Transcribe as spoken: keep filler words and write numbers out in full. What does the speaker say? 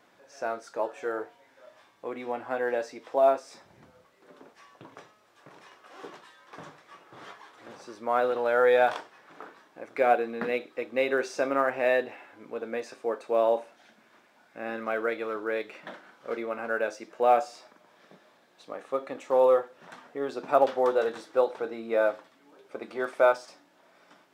Sound Sculpture O D one hundred S E Plus. This is my little area. I've got an Ignator seminar head with a Mesa four twelve and my regular rig O D one hundred S E Plus. Here's my foot controller. Here's a pedal board that I just built for the uh, for the Gear Fest.